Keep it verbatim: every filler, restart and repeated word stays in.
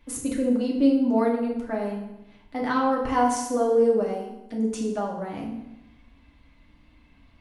between weeping, mourning, and praying, an hour passed slowly away, and the tea bell rang.